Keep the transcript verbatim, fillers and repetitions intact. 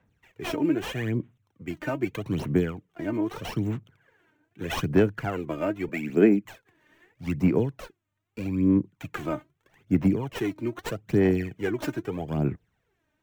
ושאול מנשה, בעיקר בעיתות משבר, היה מאוד חשוב לשדר כאן ברדיו בעברית ידיעות עם תקווה. ידיעות שיתנו קצת, יעלו קצת את המורל.